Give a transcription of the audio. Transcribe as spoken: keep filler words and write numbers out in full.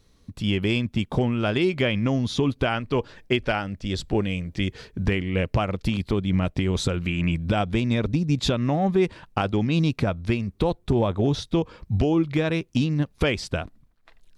eventi con la Lega e non soltanto, e tanti esponenti del partito di Matteo Salvini. Da venerdì diciannove a domenica ventotto agosto, Bolgare in festa.